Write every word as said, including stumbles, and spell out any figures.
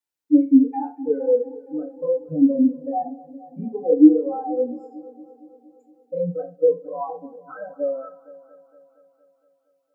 maybe after, like, post-pandemic, that people will utilize things like Bill Frost as kind of a